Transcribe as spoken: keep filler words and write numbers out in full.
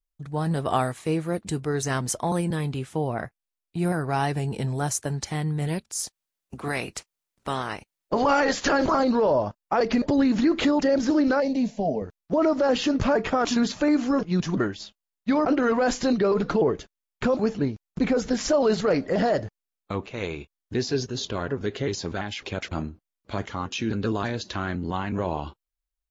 One of our favorite Duberzams Ollie ninety-four. You're arriving in less than ten minutes? Great. Bye. Elias Timeline Raw. I can't believe you killed Damzilly ninety-four, one of Ashen Pikachu's favorite YouTubers. You're under arrest and go to court. Come with me, because the cell is right ahead. Okay, this is the start of the case of Ash Ketchum, Pikachu and Elias Timeline Raw.